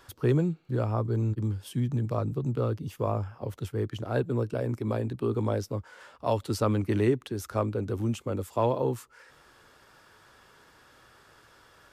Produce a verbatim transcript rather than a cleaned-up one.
Bremen. Wir haben im Süden in Baden-Württemberg, ich war auf der Schwäbischen Alb in einer kleinen Gemeinde Bürgermeister, auch zusammen gelebt. Es kam dann der Wunsch meiner Frau auf,